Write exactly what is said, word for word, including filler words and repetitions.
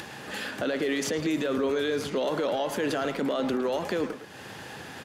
हालांकि रिसेंटली जब romaine Reigns raw के ऑफ एयर जाने के बाद रॉ के